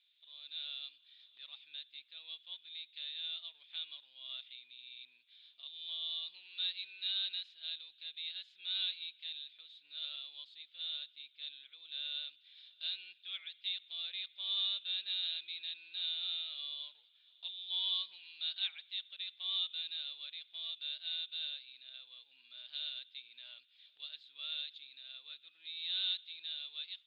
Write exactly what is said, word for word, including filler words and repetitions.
برحمتك وفضلك يا أرحم الراحمين. اللهم إنا نسألك بأسمائك الحسنى وصفاتك العلى أن تعتق رقابنا من النار. اللهم أعتق رقابنا ورقاب آبائنا وأمهاتنا وأزواجنا وذرياتنا وإخواننا